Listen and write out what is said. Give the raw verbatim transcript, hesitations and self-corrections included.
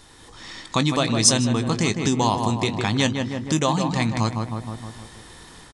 Có như vậy người dân mới có thể từ bỏ phương tiện cá nhân, từ đó hình thành thói